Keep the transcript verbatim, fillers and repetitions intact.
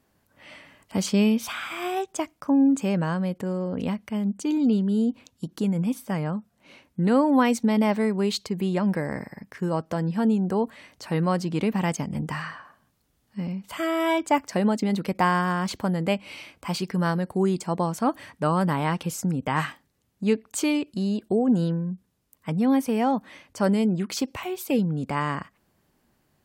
사실 살짝쿵 제 마음에도 약간 찔림이 있기는 했어요. No wise man ever wished to be younger. 그 어떤 현인도 젊어지기를 바라지 않는다. 네, 살짝 젊어지면 좋겠다 싶었는데 다시 그 마음을 고이 접어서 넣어놔야겠습니다. 육칠이오 님. 안녕하세요. 저는 육십팔 세입니다.